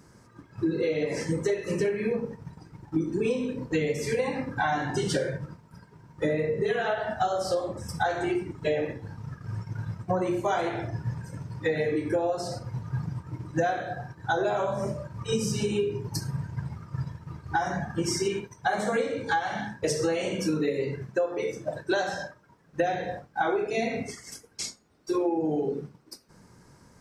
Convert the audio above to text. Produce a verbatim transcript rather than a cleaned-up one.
uh, inter interview between the student and teacher. Uh, there are also active um, modified uh, because that allow easy and easy answering and explain to the topics of the class. That uh, we can to